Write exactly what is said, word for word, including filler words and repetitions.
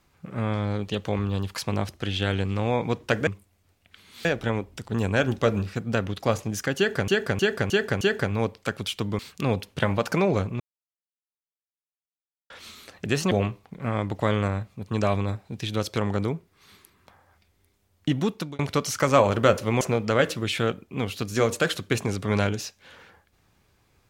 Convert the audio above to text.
Я помню, они в «Космонавт» приезжали, но вот тогда я прям вот такой, не, наверное, не под них. Это, да, будет классная дискотека, тека, тека, тека, тека, но вот так вот, чтобы, ну, вот прям воткнуло. Здесь я не помню, буквально вот недавно, в две тысячи двадцать первом году. И будто бы им кто-то сказал: ребят, вы, может, ну, давайте вы еще, ну, что-то сделайте так, чтобы песни запоминались.